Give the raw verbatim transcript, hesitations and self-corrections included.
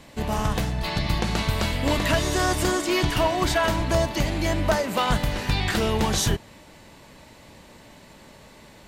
我看着自己头上的点点白发，可我是。